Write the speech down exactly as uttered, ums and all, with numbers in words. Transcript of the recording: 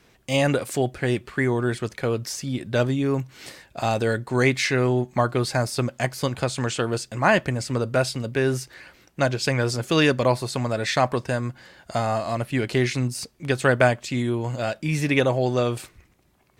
and full pre- pre-orders with code C W. Uh, they're a great show. Marcos has some excellent customer service. In my opinion, some of the best in the biz. Not just saying that as an affiliate, but also someone that has shopped with him uh, on a few occasions. Gets right back to you. Uh, easy to get a hold of.